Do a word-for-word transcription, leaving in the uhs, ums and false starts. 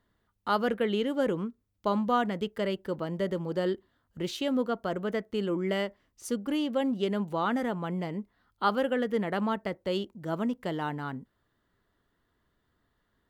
அவர்களிருவரும் பம்பா நதிக்கரைக்கு வந்தது முதல் ரிஷியமுக பர்வதத்திலுள்ள சுக்ரீவன் எனும் வானர மன்னன் அவர்களது நடமாட்டத்தை கவனிக்கலானான்.